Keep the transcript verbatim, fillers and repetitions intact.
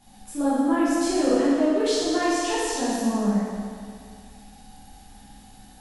Love mice too, and I wish the mice trusted us more.